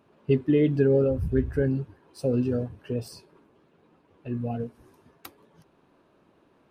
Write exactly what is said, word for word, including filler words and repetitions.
He played the role of veteran soldier Chris Alvaro.